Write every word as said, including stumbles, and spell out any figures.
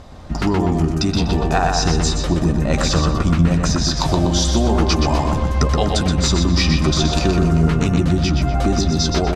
Grow your digital assets with an X R P Nexus Cold Storage Wallet, the ultimate solution for securing your individual business or